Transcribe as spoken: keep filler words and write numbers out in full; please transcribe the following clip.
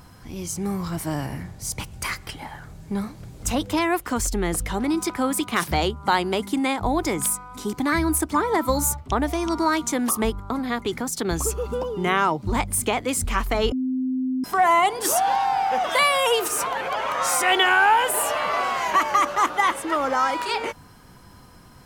is more of a spectacular, no? Take care of customers coming into Cozy Cafe by making their orders. Keep an eye on supply levels. Unavailable items make unhappy customers. Now, let's get this cafe... Friends! Thieves! Sinners! That's more like it.